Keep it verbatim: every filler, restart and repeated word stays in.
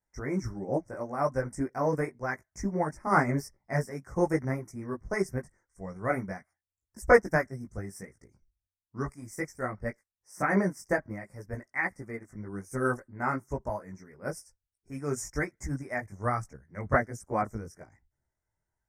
strange rule that allowed them to elevate Black two more times as a COVID nineteen replacement for the running back, despite the fact that he plays safety. Rookie sixth-round pick Simon Stepniak has been activated from the reserve non-football injury list. He goes straight to the active roster. No practice squad for this guy.